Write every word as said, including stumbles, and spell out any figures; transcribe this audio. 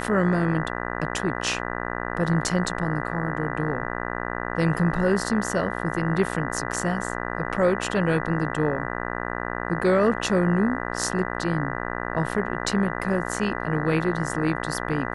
for a moment a twitch, but intent upon the corridor door, then composed himself with indifferent success, approached and opened the door. The girl Cho Nu slipped in, offered a timid curtsy, and awaited his leave to speak.